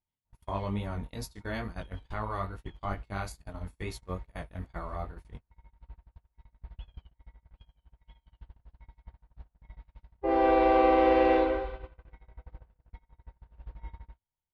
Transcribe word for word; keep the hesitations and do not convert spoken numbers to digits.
Follow me on Instagram at Empowerography Podcast and on Facebook at Empowerography.